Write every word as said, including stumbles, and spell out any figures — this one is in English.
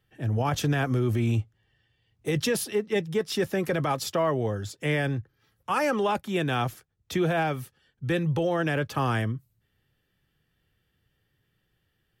and watching that movie, it just, it, it gets you thinking about Star Wars. And I am lucky enough to have been born at a time